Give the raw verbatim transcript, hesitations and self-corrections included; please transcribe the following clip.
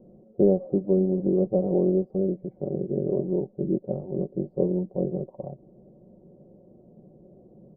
هیئت سود با این وجود و تحولات سایر کشورهای غیرعضو افتادگی تحولات این سازمان پایبند خواهد.